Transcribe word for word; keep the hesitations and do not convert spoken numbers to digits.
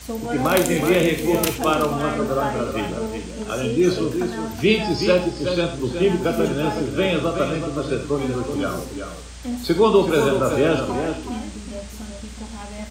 que mais envia recursos para o Banco Federal de Brasília. Além disso, vinte e sete por cento do P I B catarinense vem exatamente do setor industrial. Segundo o presidente da Fiesp,